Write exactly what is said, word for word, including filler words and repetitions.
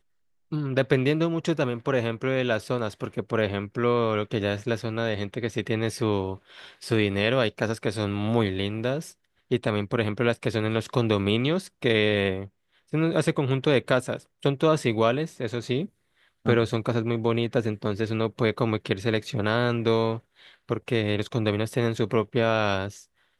Mm, Dependiendo mucho también, por ejemplo, de las zonas, porque, por ejemplo, lo que ya es la zona de gente que sí tiene su, su dinero, hay casas que son muy lindas, y también, por ejemplo, las que son en los condominios, que son ese conjunto de casas, son todas iguales, eso sí, pero son casas muy bonitas, entonces uno puede como que ir seleccionando, porque los condominios tienen sus propias